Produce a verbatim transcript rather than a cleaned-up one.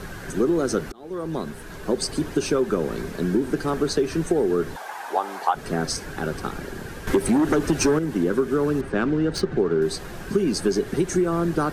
As little as a dollar a month helps keep the show going and move the conversation forward, one podcast at a time. If you would like to join the ever-growing family of supporters, please visit patreon dot